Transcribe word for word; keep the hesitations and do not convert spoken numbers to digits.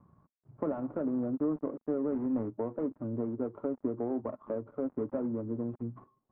富兰克林研究所是位于美国费城的一个科学博物馆和科学教育研究中心。